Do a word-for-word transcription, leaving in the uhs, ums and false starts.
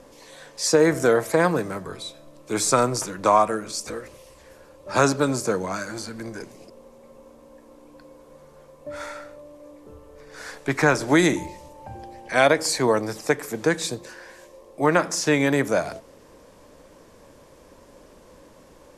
save their family members, their sons, their daughters, their husbands, their wives. I mean, the, because we, addicts who are in the thick of addiction, we're not seeing any of that.